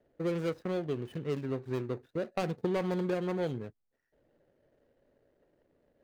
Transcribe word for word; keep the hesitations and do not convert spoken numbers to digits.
organizasyon olduğum için elli dokuz elli dokuzda hani kullanmanın bir anlamı olmuyor.